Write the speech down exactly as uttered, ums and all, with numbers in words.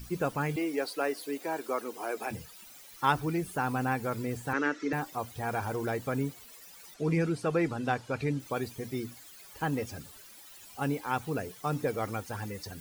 कि तपाईले यसलाई स्वीकार गर्नुभयो भने आफूले सामना गर्ने सानातिना अप्ठ्याराहरूलाई पनि उनीहरू सबैभन्दा कठिन परिस्थिति ठान्नेछन् अनि आफूलाई अन्त्य गर्न चाहनेछन्।